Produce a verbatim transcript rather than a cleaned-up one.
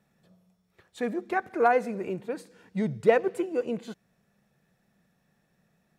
So if you're capitalizing the interest, you're debiting your interest